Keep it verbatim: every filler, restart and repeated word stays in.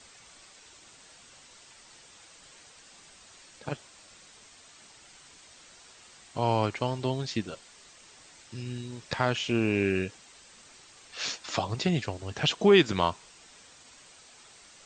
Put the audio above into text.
它哦，装东西的。嗯，它是房间里装东西，它是柜子吗？